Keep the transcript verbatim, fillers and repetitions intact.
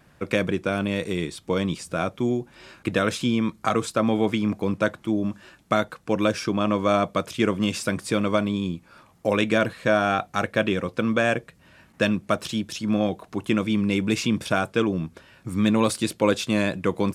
Velké Británie i Spojených států. K dalším Arustamovovým kontaktům pak podle Schumannova patří rovněž sankcionovaný oligarcha Arkady Rottenberg. Ten patří přímo k Putinovým nejbližším přátelům. V minulosti společně dokonce